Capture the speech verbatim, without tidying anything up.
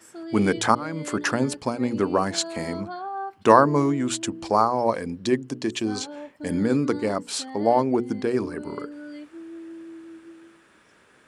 When the time for transplanting the rice came, Dharmu used to plow and dig the ditches and mend the gaps along with the day laborer.